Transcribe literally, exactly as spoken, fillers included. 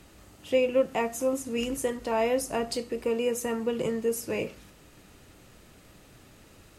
Railroad axles, wheels, and tires are typically assembled in this way.